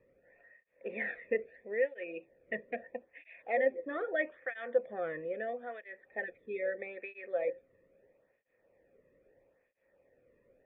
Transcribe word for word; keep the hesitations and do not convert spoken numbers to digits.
Yeah, it's really, and it's not like frowned upon. You know how it is kind of here, maybe like,